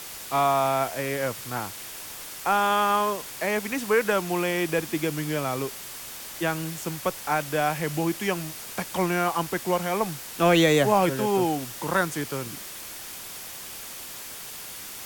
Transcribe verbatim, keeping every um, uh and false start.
uh, A F. Nah, uh, A F ini sebenarnya udah mulai dari tiga minggu yang lalu. Yang sempet ada heboh itu yang tackle-nya sampai keluar helm. Oh iya iya. Wah itu, itu keren sih itu.